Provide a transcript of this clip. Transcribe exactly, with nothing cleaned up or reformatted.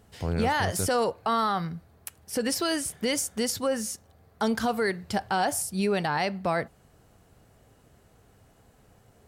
Yeah. So, um, so this was this this was uncovered to us, you and I, Bart.